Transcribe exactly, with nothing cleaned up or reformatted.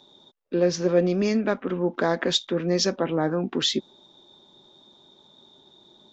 L'esdeveniment va provocar que es tornés a parlar d'un possible referèndum.